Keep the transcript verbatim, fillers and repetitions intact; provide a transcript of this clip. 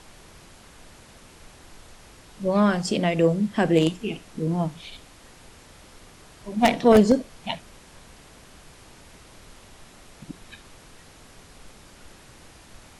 Đúng rồi, chị nói đúng, hợp lý chị ạ. Đúng rồi. Cũng vậy thôi giúp.